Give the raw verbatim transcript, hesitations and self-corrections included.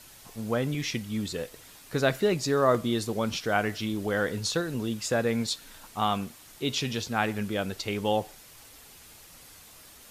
when you should use it. Because I feel like zero R B is the one strategy where in certain league settings, um, it should just not even be on the table.